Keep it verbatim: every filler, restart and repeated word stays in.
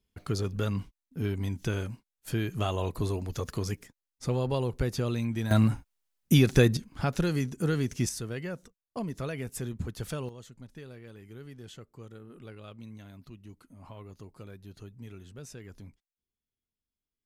közöttben ő, mint fő vállalkozó mutatkozik. Szóval Balogh Petya a LinkedIn-en írt egy hát rövid, rövid kis szöveget, amit a legegyszerűbb, hogyha felolvasok, mert tényleg elég rövid, és akkor legalább mindnyájan tudjuk a hallgatókkal együtt, hogy miről is beszélgetünk.